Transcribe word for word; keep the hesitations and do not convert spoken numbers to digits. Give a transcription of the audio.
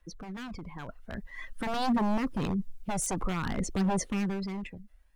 was prevented, however, from even looking his surprise by his father's entrance.